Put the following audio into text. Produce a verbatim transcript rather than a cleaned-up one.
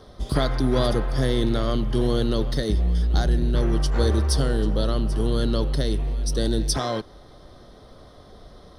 Cried through all the pain, now I'm doing okay. I didn't know which way to turn, but I'm doing okay. Standing tall.